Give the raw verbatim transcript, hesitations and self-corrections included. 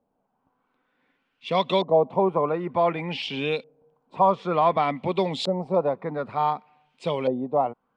小狗狗偷走了一包零食，超市老板不动声色地跟着他走了一段。